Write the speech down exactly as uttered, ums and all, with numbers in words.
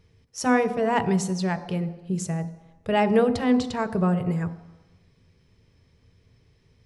"Sorry for that, Missus Rapkin," he said, "but I've no time to talk about it now."